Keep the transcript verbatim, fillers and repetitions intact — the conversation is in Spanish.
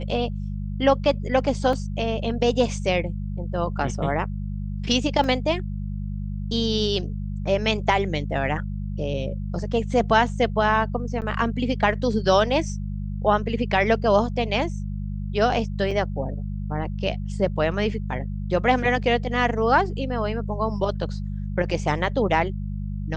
eh, lo que, lo que sos eh, embellecer, en todo caso, Ujú. ¿verdad? Físicamente y eh, mentalmente, ¿verdad? Eh, o sea, que se pueda, se pueda, ¿cómo se llama? Amplificar tus dones o amplificar lo que vos tenés. Yo estoy de acuerdo, para que se puede modificar. Yo, por ejemplo, no quiero tener arrugas y me voy y me pongo un Botox, pero que sea natural.